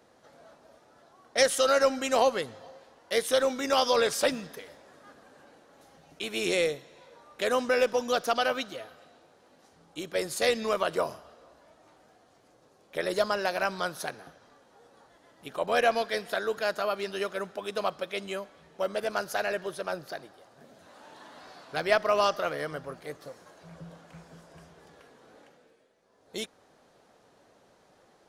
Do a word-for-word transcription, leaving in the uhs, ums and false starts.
Eso no era un vino joven, eso era un vino adolescente. Y dije, ¿qué nombre le pongo a esta maravilla? Y pensé en Nueva York, que le llaman la Gran Manzana. Y como éramos que en San Lucas estaba viendo yo que era un poquito más pequeño, pues en vez de manzana le puse manzanilla. La había probado otra vez, hombre, porque esto... Y